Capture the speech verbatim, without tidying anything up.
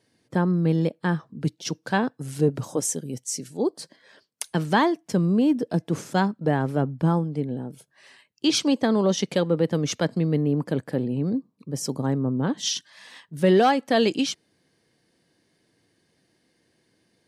הייתה מלאה בתשוקה ובחוסר יציבות, אבל תמיד עטופה באהבה, bound in love. איש מאיתנו לא שיקר בבית המשפט ממניעים כלכליים, בסוגריים ממש, ולא הייתה לאיש